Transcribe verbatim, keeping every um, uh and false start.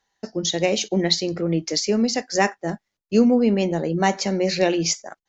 s'aconsegueix una sincronització més exacta i un moviment de la imatge més realista.